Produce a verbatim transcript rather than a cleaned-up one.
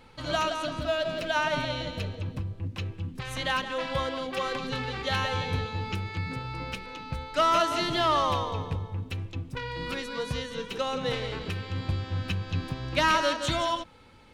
Lots of birds flying. Said I don't want no one to be dying. Cause you know Christmas is a coming. Gotta throw